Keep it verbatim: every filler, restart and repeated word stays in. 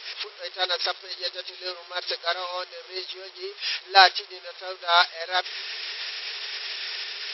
Fuɗɗoytana sappo e jeetati lewru mars gara on région ji laatiɗi no tawɗa e rab